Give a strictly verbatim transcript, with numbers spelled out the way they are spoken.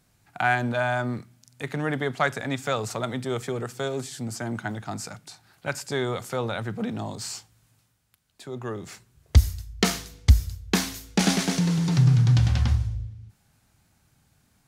And um, it can really be applied to any fill. So let me do a few other fills using the same kind of concept. Let's do a fill that everybody knows, to a groove.